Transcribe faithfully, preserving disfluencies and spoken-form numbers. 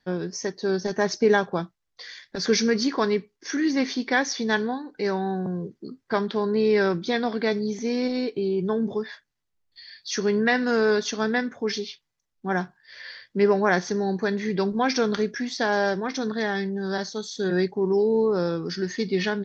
euh, cette, cet aspect-là, quoi. Parce que je me dis qu'on est plus efficace finalement et on, quand on est euh, bien organisé et nombreux sur une même, euh, sur un même projet. Voilà. Mais bon, voilà, c'est mon point de vue. Donc moi, je donnerais plus à, moi, je donnerais à une à sauce euh, écolo. Euh, je le fais déjà, mais